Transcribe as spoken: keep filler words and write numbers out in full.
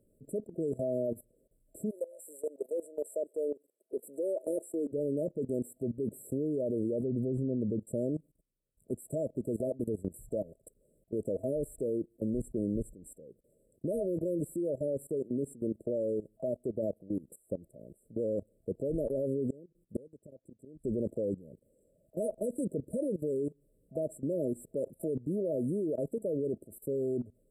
you typically have two masses in division or something. If they're actually going up against the big three out of the other division in the Big Ten, it's tough because that division's stacked with Ohio State and Michigan and Michigan State. Now we're going to see Ohio State and Michigan play back-to-back weeks sometimes. Where they play that rivalry again, they're the top two teams, they're going to play again. I, I think competitively, that's nice, but for B Y U, I think I would have preferred